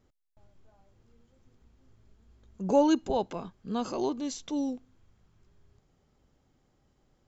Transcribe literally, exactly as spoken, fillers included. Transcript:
голый попа на холодный стул